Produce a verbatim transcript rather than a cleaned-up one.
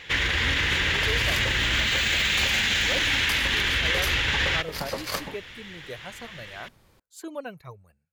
भारतारि क्रिकेट टीमनि देरहासारनाया सोमोनांथावमोन!